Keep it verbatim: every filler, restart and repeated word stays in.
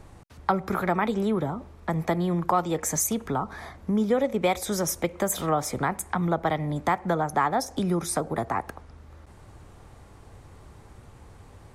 El programari lliure, en tenir un codi accessible, millora diversos aspectes relacionats amb la perennitat de les dades i llur seguretat.